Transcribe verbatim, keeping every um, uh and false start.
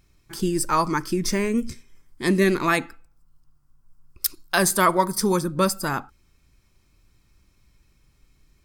keys off my keychain. And then like I start walking towards the bus stop.